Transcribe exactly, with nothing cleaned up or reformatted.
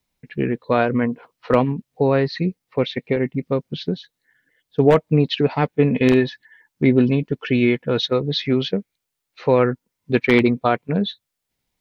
requirement from O I C for security purposes. So what needs to happen is we will need to create a service user for the trading partners.